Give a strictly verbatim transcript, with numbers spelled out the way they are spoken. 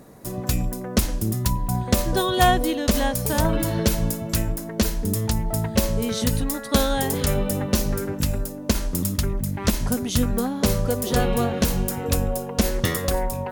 Dans la ville blafarde, et je te montrerai comme je mords, comme j'aboie.